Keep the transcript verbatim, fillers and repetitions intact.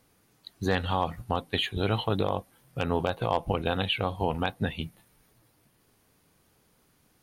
زنهار ماده چطور خدا و نوبت آب خوردنش را حرمت نهید.